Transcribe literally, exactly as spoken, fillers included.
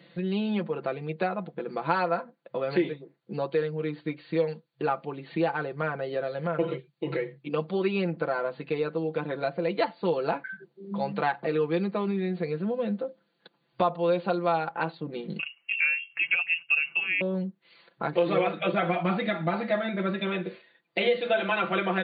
niño, pero está limitada porque la embajada, obviamente, sí. no tienen jurisdicción, la policía alemana, ella era alemana, okay, okay. y no podía entrar, así que ella tuvo que arreglársela ella sola contra el gobierno estadounidense en ese momento para poder salvar a su niño. O sea, o sea básicamente, básicamente, ella siendo alemana fue a la embajada